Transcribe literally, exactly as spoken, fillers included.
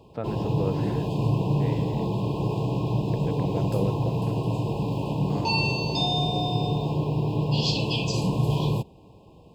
tan eso puedo hacer eh, que te pongan todo en contra.